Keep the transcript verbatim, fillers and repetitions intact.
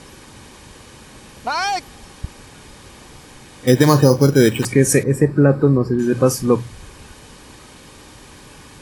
Es demasiado fuerte, de hecho es que ese, ese plato, no sé si sepas lo